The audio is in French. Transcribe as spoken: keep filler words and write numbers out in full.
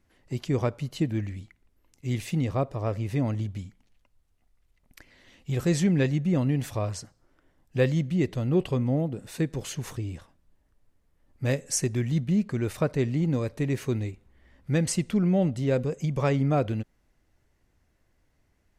et qui aura pitié de lui, et il finira par arriver en Libye. Il résume la Libye en une phrase. La Libye est un autre monde fait pour souffrir. Mais c'est de Libye que le Fratellino a téléphoné, même si tout le monde dit à Ibrahima de ne